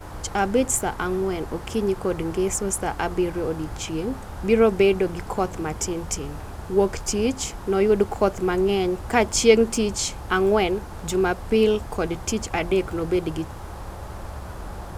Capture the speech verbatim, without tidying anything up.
Tich Abich saa ang'wen okinyi kod Ngeso saa abiriyo odiechieng' biro bedo gi koth matin tin. Wuok tich noyud koth mang'eny ka chieng' tich ang'wen, jumapil kod tich adek nobed gi